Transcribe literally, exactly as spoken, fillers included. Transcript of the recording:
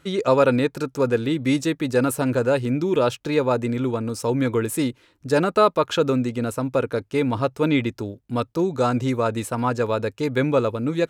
P ಅವರ ನೇತೃತ್ವದಲ್ಲಿ BJP ಜನಸಂಘದ Hindu ರಾಷ್ಟ್ರೀಯವಾದಿ ನಿಲುವನ್ನು ಸೌಮ್ಯಗೊಳಿಸಿ, ಜನತಾ ಪಕ್ಷದೊಂದಿಗಿನ ಸಂಪರ್ಕಕ್ಕೆ ಮಹತ್ವ ನೀಡಿತು ಮತ್ತು ಗಾಂಧಿವಾದಿ ಸಮಾಜವಾದಕ್ಕೆ ಬೆಂಬಲವನ್ನು ವ್ಯಕ್ತಪಡಿಸಿತು.